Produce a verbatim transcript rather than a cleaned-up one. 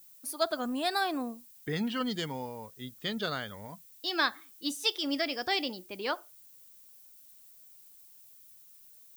姿が見えないの。便所にでも行ってんじゃないの？今、一色緑がトイレに行ってるよ。